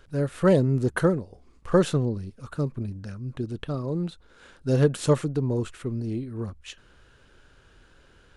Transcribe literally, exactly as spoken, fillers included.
Their friend, the colonel, personally accompanied them to the towns that had suffered the most from the eruption.